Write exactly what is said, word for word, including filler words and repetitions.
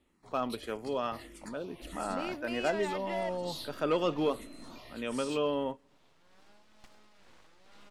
פעם בשבוע, אומר לי, תשמע, אתה נראה לי לא, ככה לא רגוע. אני אומר לו,